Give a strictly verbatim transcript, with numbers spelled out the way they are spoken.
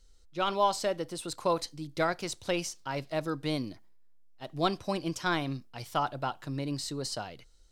John Wall said that this was, quote, the darkest place I've ever been. At one point in time, I thought about committing suicide.